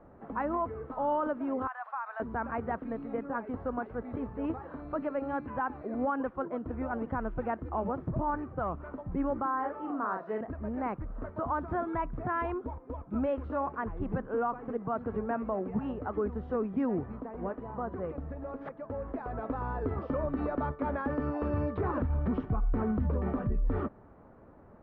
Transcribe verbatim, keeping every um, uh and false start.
I hope all of you had a fabulous time. I definitely did. Thank you so much for T C for giving us that wonderful interview, and we cannot forget our sponsor, B-Mobile Imagine Next. So until next time, make sure and keep it locked to the buzz, because remember, we are going to show you what's buzzing. Show me a bacchanal, push back and